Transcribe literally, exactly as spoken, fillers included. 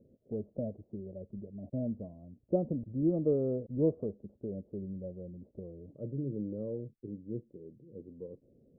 was fantasy that I could get my hands on. Jonathan, do you remember your first experience reading Neverending Story? I didn't even know it existed as a book.